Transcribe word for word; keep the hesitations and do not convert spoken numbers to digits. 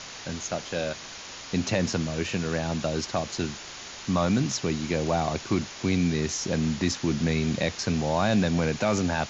and such a intense emotion around those types of moments where you go, wow, I could win this and this would mean X and Y. And then when it doesn't happen,